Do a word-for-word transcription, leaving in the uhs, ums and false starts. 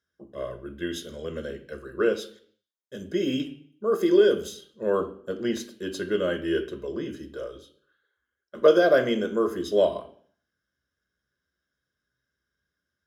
uh, reduce and eliminate every risk. And B, Murphy lives, or at least it's a good idea to believe he does. And by that I mean that Murphy's Law